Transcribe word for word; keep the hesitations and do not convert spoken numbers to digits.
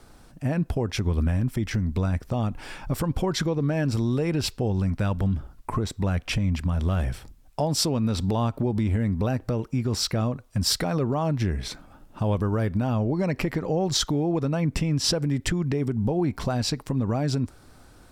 and Portugal the Man featuring Black Thought from Portugal the Man's latest full-length album, Chris Black Changed My Life. Also in this block, we'll be hearing Black Belt Eagle Scout and Skylar Rogers. However, right now, we're going to kick it old school with a nineteen seventy-two David Bowie classic from the Rise and